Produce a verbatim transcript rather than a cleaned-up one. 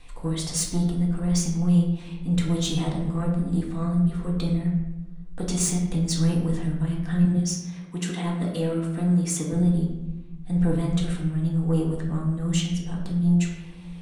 Of course, to speak in the caressing way into which she had unguardedly fallen before dinner, but to set things right with her by a kindness which would have the air of friendly civility, and prevent her from running away with wrong notions about the mutual